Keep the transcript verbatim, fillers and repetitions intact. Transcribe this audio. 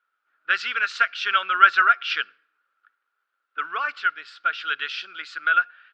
There's even a section on the resurrection. The writer of this special edition, Lisa Miller,